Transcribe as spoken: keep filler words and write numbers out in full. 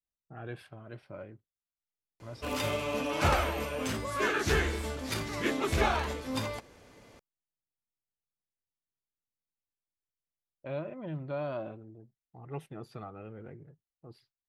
عارفها عارفها ايوه. مثلا. آه، امينيم ده اللي عرفني اصلا على الاغاني الاجنبي اصلا.